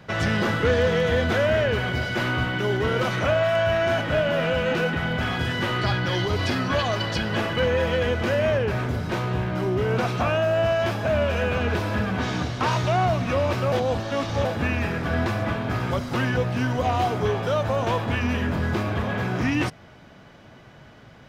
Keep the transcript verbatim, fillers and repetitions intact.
Free of you I will never be. He's